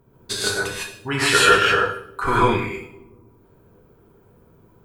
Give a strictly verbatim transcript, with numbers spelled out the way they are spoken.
Researcher Kumi.